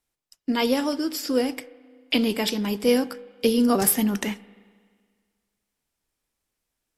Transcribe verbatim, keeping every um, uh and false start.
Nahiago dut zuek, ene ikasle maiteok, egingo bazenute.